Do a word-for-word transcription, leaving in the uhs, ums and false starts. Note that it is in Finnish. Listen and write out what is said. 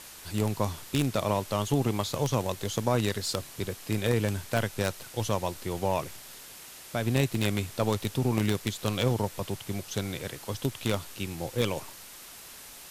jonka pinta-alaltaan suurimmassa osavaltiossa Bayerissa pidettiin eilen tärkeät osavaltiovaalit. Päivi Neitiniemi tavoitti Turun yliopiston Eurooppa-tutkimuksen erikoistutkija Kimmo Elon.